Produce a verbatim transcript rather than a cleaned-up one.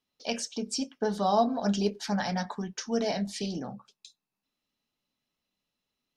Explizit beworben und lebt von einer Kultur der Empfehlung.